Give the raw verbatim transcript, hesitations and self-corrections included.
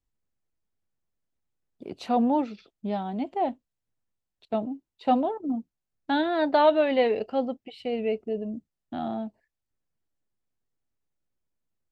E, Çamur yani de. Çamur, çamur mu? Ha, daha böyle kalıp bir şey bekledim. Ha,